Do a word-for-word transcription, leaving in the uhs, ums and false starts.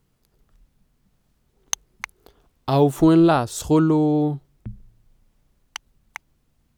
Au fuen la solo.